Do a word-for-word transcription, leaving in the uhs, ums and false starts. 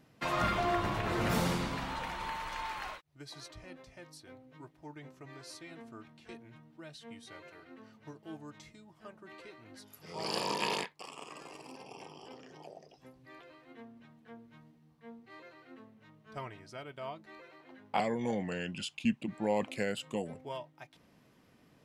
This is Ted Tedson reporting from the Sanford Kitten Rescue Center, where over two hundred kittens are... Tony, is that a dog? I don't know, man. Just keep the broadcast going. Well, I can't...